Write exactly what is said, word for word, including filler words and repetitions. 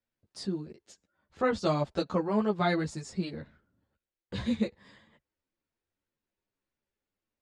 to it. First off, the coronavirus is here.